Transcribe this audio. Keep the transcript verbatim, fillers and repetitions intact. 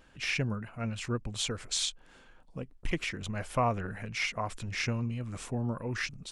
It shimmered on its rippled surface, like pictures my father had sh- often shown me of the former oceans.